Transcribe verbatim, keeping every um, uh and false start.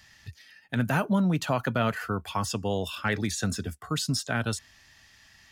And in that one, we talk about her possible highly sensitive person status.